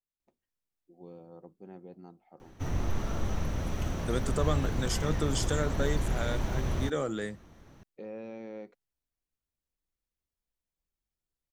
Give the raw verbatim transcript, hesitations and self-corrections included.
وربنا يبعدنا عن الحرام. طب انت طبعا مش ناوي انت تشتغل طيب في ح- في حاجة كبيرة ولا ايه؟ آه،